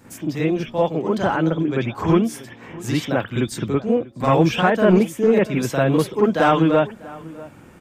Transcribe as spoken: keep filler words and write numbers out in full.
Themen gesprochen, unter anderem über die Kunst, sich nach Glück zu bücken, warum Scheitern nichts Negatives sein muss und darüber,